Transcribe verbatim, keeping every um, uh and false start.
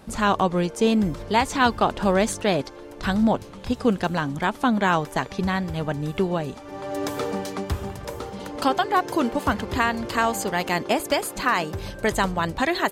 ชาวออเบอริจินและชาวเกาะทอร์เรสสเตรททั้งหมดที่คุณกำลังรับฟังเราจากที่นั่นในวันนี้ด้วยขอต้อนรับคุณผู้ฟังทุกท่านเข้าสู่รายการ เอส บี เอส ไทยประจำวันพฤหั